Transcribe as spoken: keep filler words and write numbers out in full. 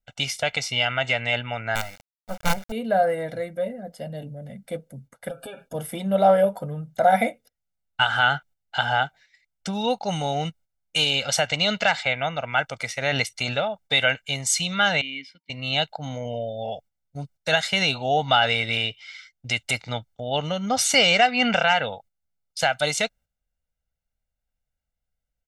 artista que se llama Janelle Monáe. Ajá, y la de Rey B, a Janelle Monáe, que pu- creo que por fin no la veo con un traje. Ajá, ajá. Tuvo como un, eh, o sea, tenía un traje, ¿no? Normal, porque ese era el estilo, pero al- encima de eso tenía como un traje de goma, de, de, de tecnoporno, no sé, era bien raro. O sea, parecía